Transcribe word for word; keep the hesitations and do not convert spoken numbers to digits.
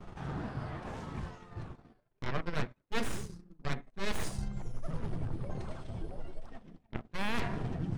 And I'll go like this, like this, like that.